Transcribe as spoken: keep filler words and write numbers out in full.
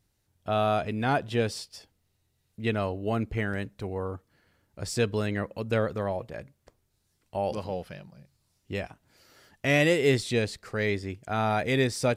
uh, and not just, you know, one parent or a sibling, or they're they're all dead, all the whole family. Yeah, and it is just crazy. Uh, it is such